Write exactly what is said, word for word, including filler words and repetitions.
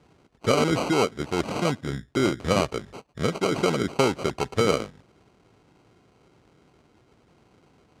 Time is short before something big happens. Let's go some of the folks at the turn.